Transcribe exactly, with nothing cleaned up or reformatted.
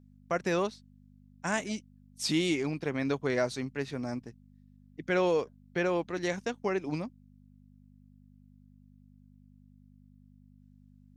Parte dos. Ah, y sí, es un tremendo juegazo, impresionante. Y pero, pero, pero llegaste a jugar el uno.